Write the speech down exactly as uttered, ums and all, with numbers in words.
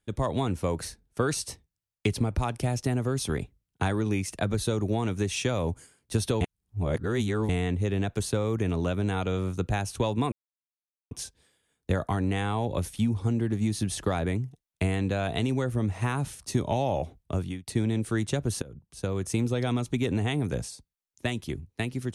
To part one, folks. First, it's my podcast anniversary. I released episode one of this show just over a year and hit an episode in eleven out of the past twelve months. There are now a few hundred of you subscribing, and uh, anywhere from half to all of you tune in for each episode. So it seems like I must be getting the hang of this. Thank you. Thank you for